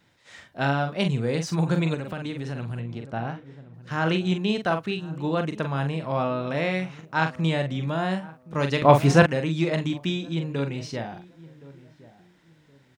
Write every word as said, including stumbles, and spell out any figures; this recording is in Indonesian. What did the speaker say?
Um, anyway, semoga minggu depan dia bisa nemenin kita. Kali ini tapi gue ditemani oleh Agnia Dima, Project Officer dari U N D P Indonesia.